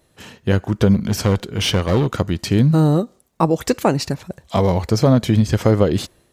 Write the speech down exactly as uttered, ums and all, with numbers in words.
Ja gut, dann ist halt Geraldo Kapitän. Ah, aber auch das war nicht der Fall. Aber auch das war natürlich nicht der Fall, weil ich